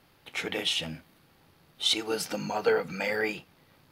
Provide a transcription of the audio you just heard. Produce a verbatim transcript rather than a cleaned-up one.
tradition. She was the mother of Mary,